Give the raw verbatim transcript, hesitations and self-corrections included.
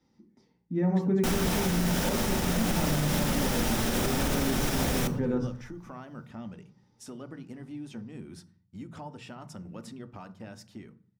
E é uma coisa que eu If you love true crime or comedy, celebrity interviews or news, you call the shots on what's in your podcast queue.